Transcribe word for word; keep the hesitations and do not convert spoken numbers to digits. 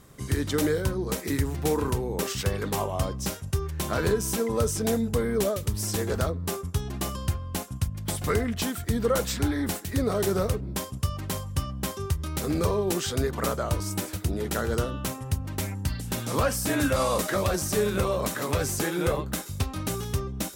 Пить умел и в буру шельмовать, а весело с ним было всегда. Вспыльчив и дрочлив иногда, но уж не продаст никогда. Василек, Василек, Василек,